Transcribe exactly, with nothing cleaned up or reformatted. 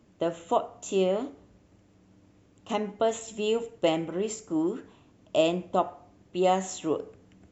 The Frontier, Compassvale Primary School and Tobias Road